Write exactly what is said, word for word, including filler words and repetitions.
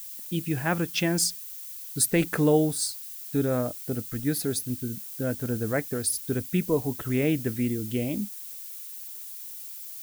if you have the chance to stay close to the to the producers and to the, to the directors, to the people who create the video game,